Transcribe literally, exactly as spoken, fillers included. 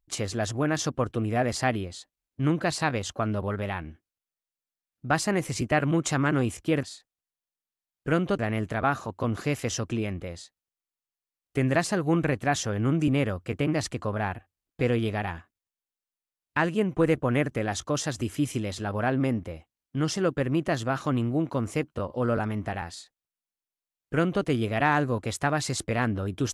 Ches las buenas oportunidades, Aries, nunca sabes cuándo volverán. Vas a necesitar mucha mano izquierda. Pronto dan el trabajo con jefes o clientes. Tendrás algún retraso en un dinero que tengas que cobrar, pero llegará. Alguien puede ponerte las cosas difíciles laboralmente, no se lo permitas bajo ningún concepto o lo lamentarás. Pronto te llegará algo que estabas esperando y tus